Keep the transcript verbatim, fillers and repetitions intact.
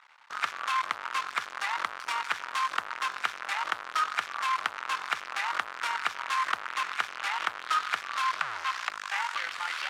Here's my